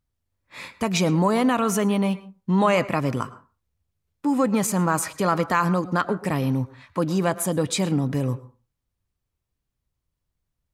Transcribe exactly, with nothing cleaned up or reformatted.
Takže moje narozeniny, moje pravidla. Původně jsem vás chtěla vytáhnout na Ukrajinu, podívat se do Černobylu.